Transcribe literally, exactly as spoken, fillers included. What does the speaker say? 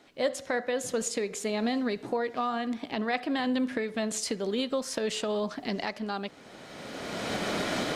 Its purpose was to examine, report on, and recommend improvements to the legal, social, and economic